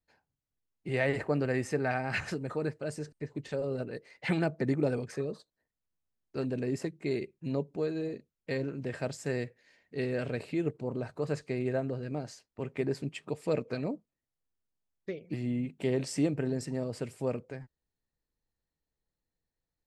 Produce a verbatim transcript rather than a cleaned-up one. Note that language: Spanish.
Y ahí es cuando le dice las mejores frases que he escuchado dar en una película de boxeos, donde le dice que no puede él dejarse eh, regir por las cosas que dirán los demás, porque él es un chico fuerte, ¿no? Sí, Y que él siempre le ha enseñado a ser fuerte.